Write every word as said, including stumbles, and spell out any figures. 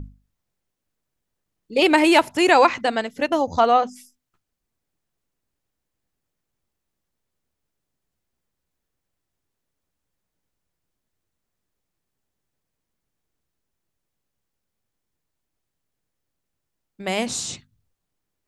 ليه؟ ما هي فطيرة واحدة، ما نفردها وخلاص. ماشي.